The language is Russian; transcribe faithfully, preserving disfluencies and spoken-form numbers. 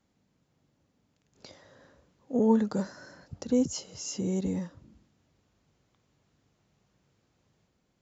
ольга третья серия